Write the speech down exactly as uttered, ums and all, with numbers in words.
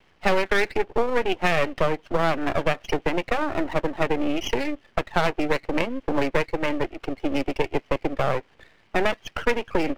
However, if you've already had dose one of AstraZeneca and haven't had any issues, ACARGI recommends, and we recommend that you continue to get your second dose. And that's critically